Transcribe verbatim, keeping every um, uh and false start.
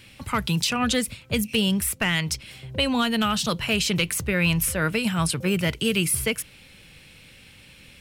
parking charges is being spent. Meanwhile, the National Patient Experience Survey has revealed that eighty-six